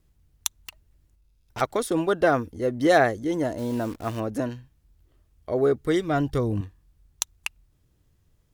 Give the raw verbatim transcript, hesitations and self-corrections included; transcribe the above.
Akosom dam ya bia yenya enam ahoden. Owe poi mantom.